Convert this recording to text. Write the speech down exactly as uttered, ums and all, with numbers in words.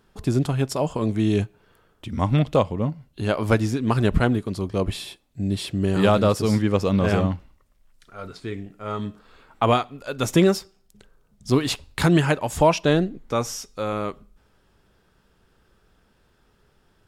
Die sind doch jetzt auch irgendwie... Die machen noch Dach, oder? Ja, weil die sind, machen ja Premier League und so, glaube ich, nicht mehr. Ja, da ist irgendwie was anderes, ja. Ja, ja deswegen. Ähm, aber das Ding ist, so ich kann mir halt auch vorstellen, dass äh,